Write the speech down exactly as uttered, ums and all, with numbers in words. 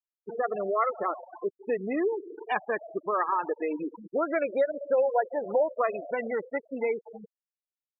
What's happening in Watertown? It's the new F X for a Honda, baby. We're going to get them so, like this Volkswagen, spend your sixty days